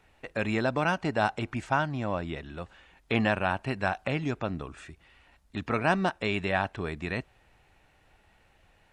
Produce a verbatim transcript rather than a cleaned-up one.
rielaborate da Epifanio Aiello e narrate da Elio Pandolfi. Il programma è ideato e diretto